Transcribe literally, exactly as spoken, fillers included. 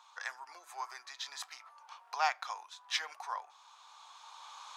and removal of indigenous people, black codes, Jim Crow.